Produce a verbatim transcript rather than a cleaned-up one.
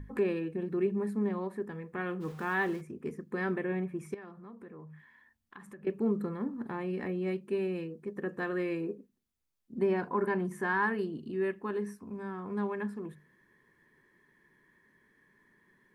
que, que el turismo es un negocio también para los locales y que se puedan ver beneficiados, ¿no? Pero ¿hasta qué punto, no? Ahí, ahí hay que, que tratar de, de organizar y, y ver cuál es una, una buena solución.